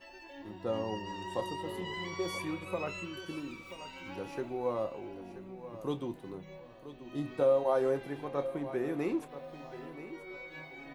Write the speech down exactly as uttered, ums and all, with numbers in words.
Então, só se eu fosse um imbecil de falar que, que já chegou a, o, o produto, né? Então, aí eu entrei em contato com o eBay, eu nem...